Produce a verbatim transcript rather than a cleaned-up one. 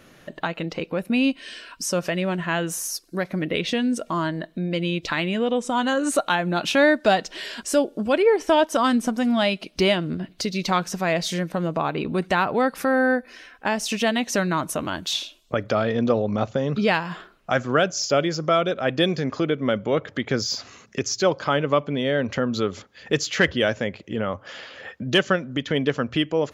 I can take with me. So if anyone has recommendations on mini tiny little saunas, I'm not sure. But so what are your thoughts on something like D I M to detoxify estrogen from the body? Would that work for estrogenics or not so much? Like diindolyl methane? Yeah. I've read studies about it. I didn't include it in my book because it's still kind of up in the air in terms of, it's tricky, I think, you know, different between different people.